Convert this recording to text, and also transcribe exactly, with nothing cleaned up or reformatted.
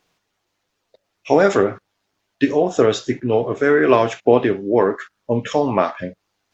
However, the authors ignore a very large body of work on tone mapping.